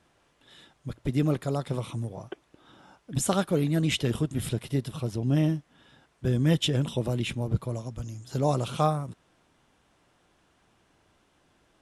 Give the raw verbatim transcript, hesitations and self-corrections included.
מקפידים על קלה כבחמורה. בסך הכל עניין השתייכות מפלגתית וכדומה, באמת שאין חובה לשמוע בכל הרבנים. זה לא הלכה.